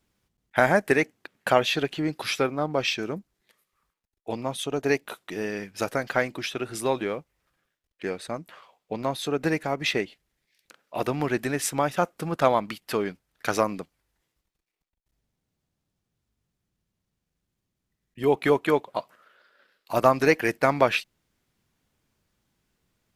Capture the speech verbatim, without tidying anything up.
He he, direkt karşı rakibin kuşlarından başlıyorum. Ondan sonra direkt e, zaten Kayn kuşları hızlı alıyor biliyorsan. Ondan sonra direkt abi şey, adamın redine smite attı mı tamam, bitti oyun. Kazandım. Yok yok yok. A- Adam direkt redden baş.